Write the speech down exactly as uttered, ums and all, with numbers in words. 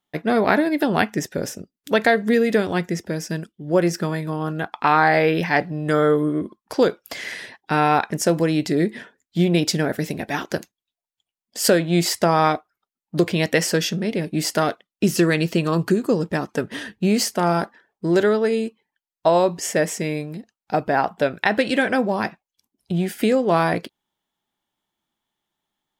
like, no, I don't even like this person. Like, I really don't like this person. What is going on? I had no clue. Uh, and so what do you do? You need to know everything about them. So you start looking at their social media. You start, is there anything on Google about them? You start literally obsessing about them. But you don't know why. You feel like